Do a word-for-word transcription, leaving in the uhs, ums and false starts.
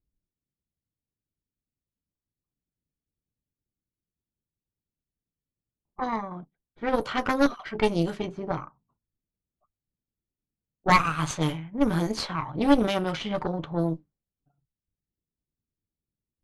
哦，只有他刚刚好是给你一个飞机的。哇塞，你们很巧，因为你们有没有事先沟通？